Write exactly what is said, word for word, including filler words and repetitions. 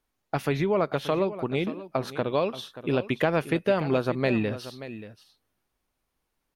Afegiu a la cassola el conill, els caragols i la picada feta amb les ametlles.